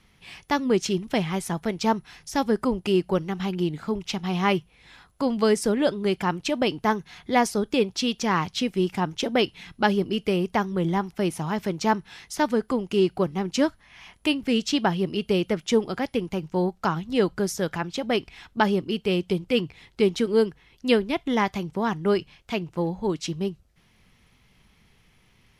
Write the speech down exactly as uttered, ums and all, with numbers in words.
tăng mười chín phẩy hai mươi sáu phần trăm so với cùng kỳ của năm hai nghìn không trăm hai mươi hai. Cùng với số lượng người khám chữa bệnh tăng là số tiền chi trả chi phí khám chữa bệnh, bảo hiểm y tế tăng mười lăm phẩy sáu mươi hai phần trăm so với cùng kỳ của năm trước. Kinh phí chi bảo hiểm y tế tập trung ở các tỉnh, thành phố có nhiều cơ sở khám chữa bệnh, bảo hiểm y tế tuyến tỉnh, tuyến trung ương, nhiều nhất là thành phố Hà Nội, thành phố Hồ Chí Minh.